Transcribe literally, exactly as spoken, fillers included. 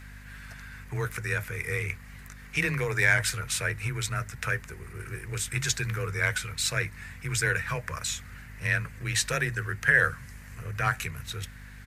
who worked for the F A A. He didn't go to the accident site. He was not the type that it was. He just didn't go to the accident site. He was there to help us, and we studied the repair uh, documents as